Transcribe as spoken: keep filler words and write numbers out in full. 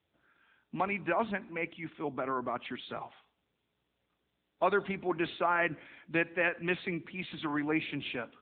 Money doesn't make you feel better about yourself. Other people decide that that missing piece is a relationship.